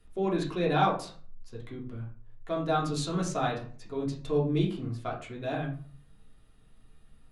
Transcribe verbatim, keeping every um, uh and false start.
Ford is cleared out, said Cooper. Gone down to Summerside to go into Torb Meeking's factory there.